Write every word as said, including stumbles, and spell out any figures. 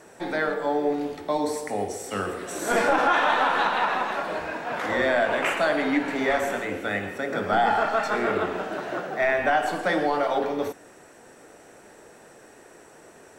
Their own postal service. Yeah, next time you U P S anything, think of that, too. And that's what they want to open the